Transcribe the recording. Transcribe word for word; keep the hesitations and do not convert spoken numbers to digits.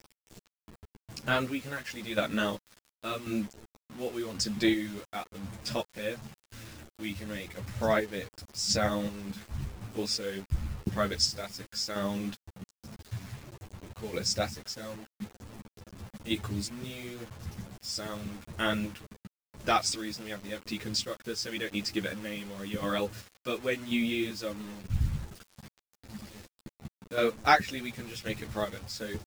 And we can actually do that now. Um, what we want to do at the top here, we can make a private sound, also private static sound, we'll call it static sound, equals new sound, and that's the reason we have the empty constructor, so we don't need to give it a name or a U R L. But when you use, um, uh, actually we can just make it private, so